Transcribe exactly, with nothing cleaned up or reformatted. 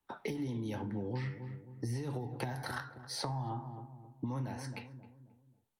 Elémir Bourges, zéro quatre, cent un, Manosque.